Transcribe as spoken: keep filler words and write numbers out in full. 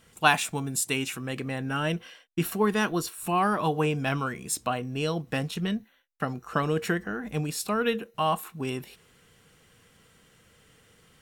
Flash Woman stage from Mega Man nine. Before that was Far Away Memories by Neil Benjamin from Chrono Trigger, and we started off with